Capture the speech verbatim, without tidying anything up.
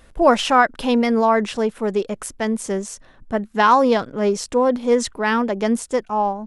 Poor Sharp came in largely for the expenses, but valiantly stood his ground against it all.